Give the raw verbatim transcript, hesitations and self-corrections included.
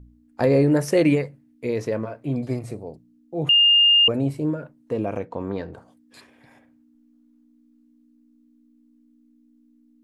Ahí hay una serie, eh, se llama Invincible. Uf, buenísima, te la recomiendo.